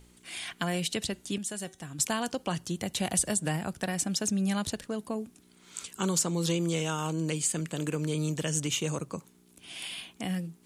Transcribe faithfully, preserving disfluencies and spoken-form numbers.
Ale ještě předtím se zeptám, stále to platí, ta ČSSD, o které jsem se zmínila před chvilkou? Ano, samozřejmě, já nejsem ten, kdo mění dres, když je horko.